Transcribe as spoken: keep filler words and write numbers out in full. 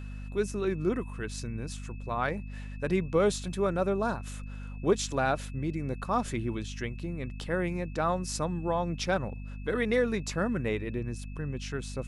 exquisitely ludicrous in this reply that he burst into another laugh, which laugh, meeting the coffee he was drinking and carrying it down some wrong channel, very nearly terminated in his premature suffocation.